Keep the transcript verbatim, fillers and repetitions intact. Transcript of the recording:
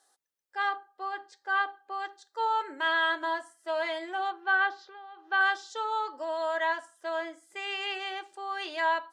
Kapocs, kapocs, kománasszony, lovas, lovas, sógorasszony, szél fújja